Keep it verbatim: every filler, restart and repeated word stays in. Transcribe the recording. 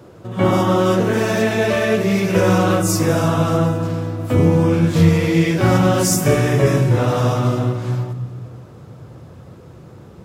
Madre di grazia, fulgida stella,